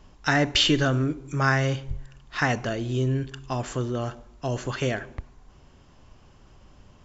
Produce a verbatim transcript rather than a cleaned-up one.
I put my head in off the off here.